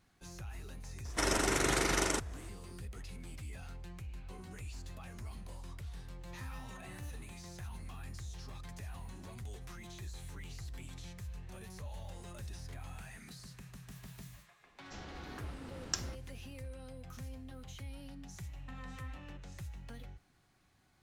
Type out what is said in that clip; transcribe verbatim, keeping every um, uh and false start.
Silence is Real Liberty Media, erased by Rumble. Hal Anthony's sound mind struck down Rumble preaches free speech, but it's all a disguise. Rumble played the hero, claimed no chains, but